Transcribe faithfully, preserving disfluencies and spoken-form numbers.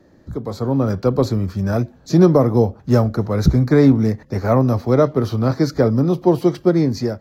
que pasaron a la etapa semifinal. Sin embargo, y aunque parezca increíble, dejaron afuera personajes que al menos por su experiencia